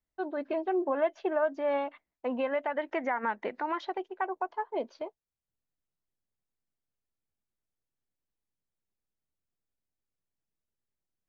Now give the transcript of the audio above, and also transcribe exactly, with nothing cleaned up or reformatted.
তো দুই তিনজন বলেছিল যে গেলে তাদেরকে জানাতে। তোমার সাথে কি কারো কথা হয়েছে?